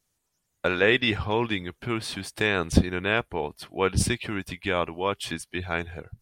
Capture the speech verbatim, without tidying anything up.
A lady holding a purse stands in an airport while a security guard watches behind her.